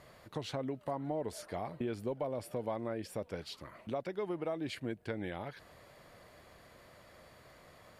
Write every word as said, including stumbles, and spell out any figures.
Koszalupa morska jest dobalastowana i stateczna. Dlatego wybraliśmy ten jacht.